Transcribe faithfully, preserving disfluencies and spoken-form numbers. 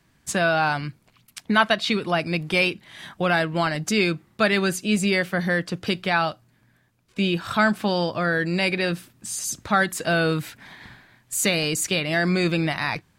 So, um, not that she would, like, negate what I'd want to do, but it was easier for her to pick out the harmful or negative parts of, say, skating or moving the act.